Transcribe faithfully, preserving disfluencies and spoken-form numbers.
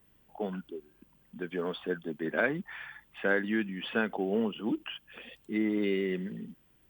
compte de, de violoncelle de Belaï. Ça a lieu du cinq au onze août. Et